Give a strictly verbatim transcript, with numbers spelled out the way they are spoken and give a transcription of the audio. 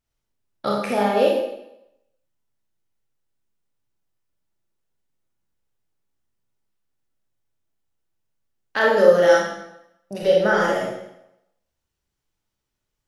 Ok. Allora, vive il mare.